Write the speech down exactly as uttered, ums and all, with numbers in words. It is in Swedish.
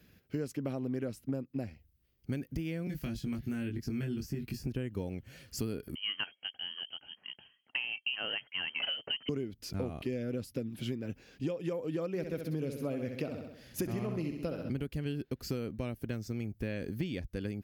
hur jag ska behandla min röst, men nej. Men det är ungefär som att när liksom mellocirkusen drar igång så går ut ja. och eh, rösten försvinner. Jag, jag, jag letar efter min röst varje vecka. Se till ja. om ni hittar den. Men då kan vi också, bara för den som inte vet eller